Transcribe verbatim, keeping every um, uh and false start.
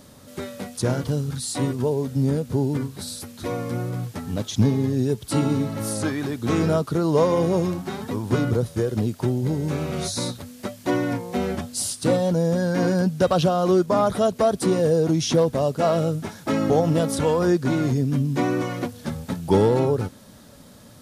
Театр сегодня пуст, ночные птицы легли на крыло, выбрав верный курс. Стены, да, пожалуй, бархат, портьер еще пока помнят свой грим. Город